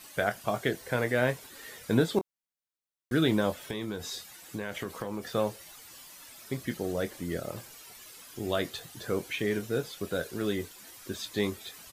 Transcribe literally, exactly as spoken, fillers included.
back pocket kind of guy. And this one, really now famous natural chrome excel. I think people like the uh, light taupe shade of this with that really distinct